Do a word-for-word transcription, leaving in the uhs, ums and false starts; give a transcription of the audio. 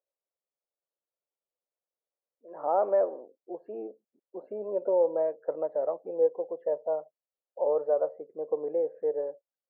हाँ, मैं उसी उसी में तो मैं करना चाह रहा हूँ कि मेरे को कुछ ऐसा और ज़्यादा सीखने को मिले, फिर